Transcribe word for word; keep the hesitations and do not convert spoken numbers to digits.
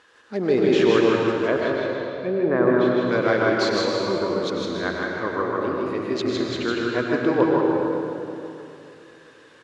I made a short threat and announced that I would sell photos of Mac Caroni and his sister at the door.